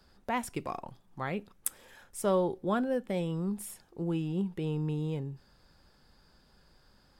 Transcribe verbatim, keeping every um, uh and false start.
basketball, right? So one of the things we, being me and